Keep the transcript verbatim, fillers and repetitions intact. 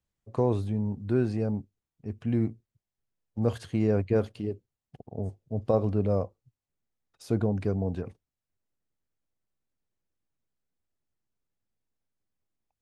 cause d'une deuxième et plus meurtrière guerre qui est, on, on parle de la Seconde Guerre mondiale.